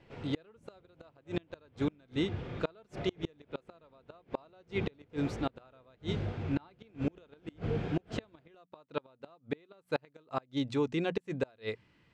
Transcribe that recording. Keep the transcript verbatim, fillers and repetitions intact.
ಎರಡು ಸಾವಿರದ ಹದಿನೆಂಟರ ಜೂನ್ನಲ್ಲಿ ಕಲರ್ಸ್ ಟಿವಿಯಲ್ಲಿ ಪ್ರಸಾರವಾದ ಬಾಲಾಜಿ ಟೆಲಿಫಿಲ್ಮ್ಸ್ನ ಧಾರಾವಾಹಿ ನಾಗಿನ್ ಮೂರರಲ್ಲಿ ಮುಖ್ಯ ಮಹಿಳಾ ಪಾತ್ರವಾದ ಬೇಲಾ ಸೆಹಗಲ್ ಆಗಿ ಜ್ಯೋತಿ ನಟಿಸಿದ್ದಾರೆ.